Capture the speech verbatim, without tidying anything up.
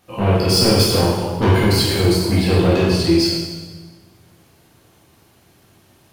are the Severstar or Coast to Coast retail identities.